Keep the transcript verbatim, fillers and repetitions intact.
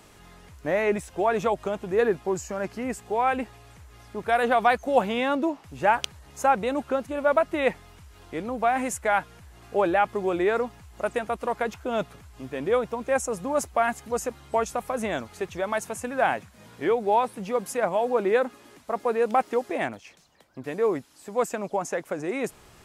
né? Ele escolhe já o canto dele, ele posiciona aqui, escolhe, e o cara já vai correndo, já sabendo o canto que ele vai bater. Ele não vai arriscar olhar para o goleiro para tentar trocar de canto, entendeu? Então tem essas duas partes que você pode estar fazendo, que você tiver mais facilidade. Eu gosto de observar o goleiro para poder bater o pênalti, entendeu? E se você não consegue fazer isso,